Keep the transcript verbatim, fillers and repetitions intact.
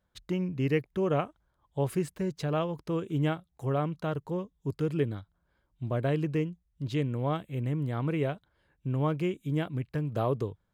Managing ᱰᱤᱨᱮᱠᱴᱚᱨᱟᱜ ᱚᱯᱷᱤᱥᱛᱮ ᱪᱟᱞᱟᱣ ᱚᱠᱛᱚ ᱤᱧᱟᱹᱜ ᱠᱚᱲᱟᱢ ᱛᱟᱨᱠᱳ ᱩᱛᱟᱹᱨ ᱞᱮᱱᱟ ᱾ ᱵᱟᱰᱟᱭ ᱞᱤᱫᱟᱹᱧ ᱡᱮ ᱱᱚᱶᱟ ᱮᱱᱮᱢ ᱧᱟᱢ ᱨᱮᱭᱟᱜ ᱱᱚᱶᱟ ᱜᱮ ᱤᱧᱟᱹᱜ ᱢᱤᱫᱴᱟᱝ ᱫᱟᱣ ᱫᱚ ᱾